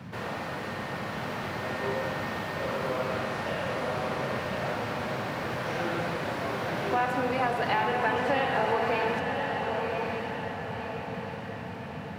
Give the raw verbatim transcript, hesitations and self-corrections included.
Glass movie has the added benefit of looking